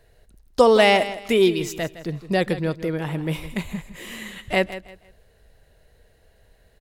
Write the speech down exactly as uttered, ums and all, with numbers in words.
tolleen tiivistetty neljäkymmentä minuuttia myöhemmin. Et,